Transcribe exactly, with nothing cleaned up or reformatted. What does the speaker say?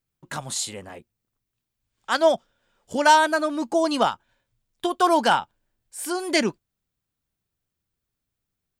かもしれない。あのホラー穴の向こうにはトトロが住んでる